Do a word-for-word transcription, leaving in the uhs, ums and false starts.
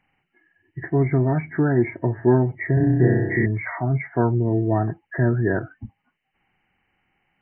It was the last race of World Champion James Hunt's Formula One career.